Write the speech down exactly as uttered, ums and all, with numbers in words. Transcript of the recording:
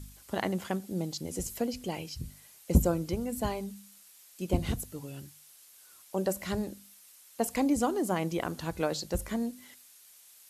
von einem fremden Menschen. Es ist völlig gleich. Es sollen Dinge sein, die dein Herz berühren. Und das kann, das kann die Sonne sein, die am Tag leuchtet. Das kann